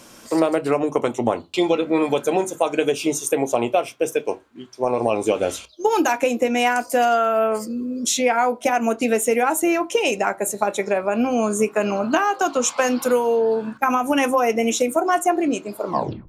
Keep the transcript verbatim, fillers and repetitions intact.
Lumea merge la muncă pentru bani. Și în învățământ se fac greve și în sistemul sanitar și peste tot. E ceva normal în ziua de azi. Bun, dacă e întemeiat uh, și au chiar motive serioase, e ok dacă se face grevă. Nu zic că nu. Da, totuși, pentru că am avut nevoie de niște informații, am primit informații.